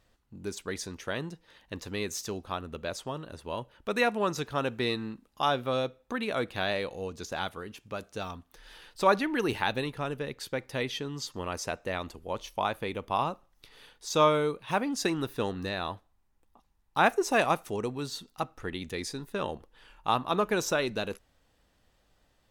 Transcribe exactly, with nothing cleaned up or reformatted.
this recent trend, and to me it's still kind of the best one as well. But the other ones have kind of been either pretty okay or just average. But um, so I didn't really have any kind of expectations when I sat down to watch Five Feet Apart. So having seen the film now, I have to say I thought it was a pretty decent film. Um, I'm not going to say that it's